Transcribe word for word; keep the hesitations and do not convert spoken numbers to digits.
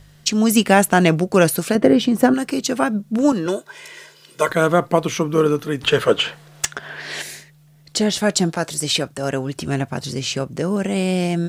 Și muzica asta ne bucură sufletele și înseamnă că e ceva bun, nu? Dacă ai avea patruzeci și opt de ore de trăit, ce ai face? Ce aș face în patruzeci și opt de ore, ultimele patruzeci și opt de ore?